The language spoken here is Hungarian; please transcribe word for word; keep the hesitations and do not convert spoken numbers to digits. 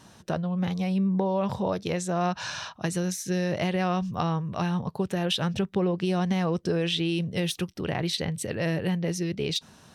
tanulmányaimból, hogy ez a, az, az erre a, a, a kótaláros antropológia, a neotörzsi strukturális rendszer, rendeződés